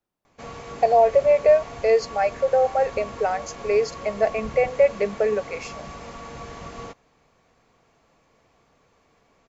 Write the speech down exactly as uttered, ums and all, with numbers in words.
An alternative is microdermal implants placed in the intended dimple location.